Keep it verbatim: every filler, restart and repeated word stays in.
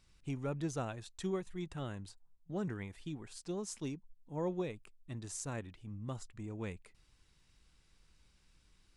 He rubbed his eyes two or three times, wondering if he were still asleep or awake, and decided he must be awake.